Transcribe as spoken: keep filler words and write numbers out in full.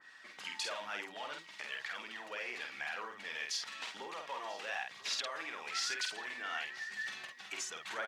You tell them how you want them, and they're coming your way in a matter of minutes. Load up on all that, starting at only six forty-nine. It's the